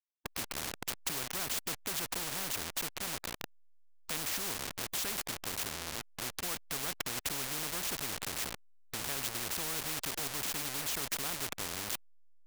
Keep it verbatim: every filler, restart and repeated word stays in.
to address the physical hazards of chemicals. Ensure that safety personnel report directly to a university official who has the authority to oversee research laboratories